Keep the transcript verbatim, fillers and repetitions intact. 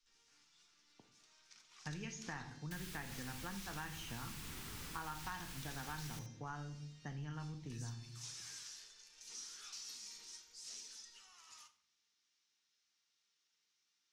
Havia estat un habitatge de planta baixa, a la part de davant del qual tenia la botiga.